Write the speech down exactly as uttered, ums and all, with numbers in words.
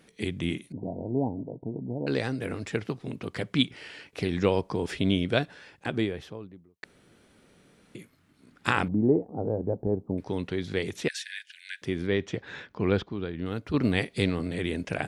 e di Zara Leander, perché Zara Leander a un certo punto capì che il gioco finiva, aveva i soldi bloccati. Abile, aveva già aperto un conto in Svezia, se ne è tornato in Svezia con la scusa di una tournée e non è rientrato.